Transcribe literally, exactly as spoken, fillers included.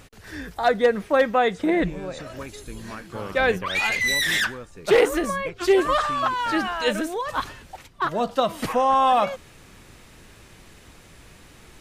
I'm getting flamed by a kid. Guys, I... Jesus, oh Jesus, just is this? What the fuck?